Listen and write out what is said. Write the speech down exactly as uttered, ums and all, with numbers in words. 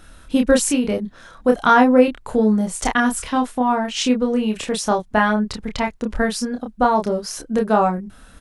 He proceeded, with irate coolness, to ask how far she believed herself bound to protect the person of Baldos, the guard.